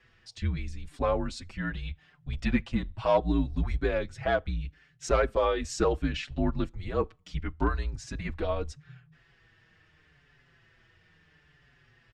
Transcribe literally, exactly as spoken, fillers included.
It's Too Easy, Flowers Security, We Did It Kid, Pablo, Louis Bags, Happy, Sci-Fi, Selfish, Lord Lift Me Up, Keep It Burning, City of Gods.